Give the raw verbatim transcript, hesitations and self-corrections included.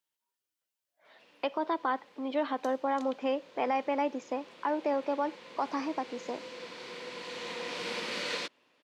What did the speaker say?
একোটা পাত নিজৰ হাতৰ পৰা মুঠেই পেলাই পেলাই দিছে আৰু তেওঁ কেৱল কথাহে পাতিছে।